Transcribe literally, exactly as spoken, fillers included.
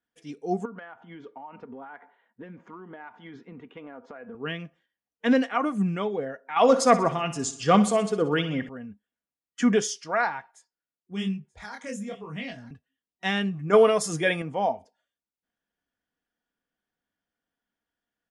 over Matthews onto Black, then threw Matthews into King outside the ring. And then out of nowhere, Alex Abrahantes jumps onto the ring apron to distract when Pac has the upper hand and no one else is getting involved.